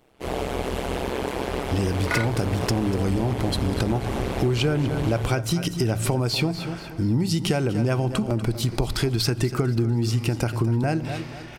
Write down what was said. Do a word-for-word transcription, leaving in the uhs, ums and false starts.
Les habitantes, habitants de Lorient pensent notamment aux jeunes, la pratique et la formation musicale. Mais avant tout, un petit portrait de cette école de musique intercommunale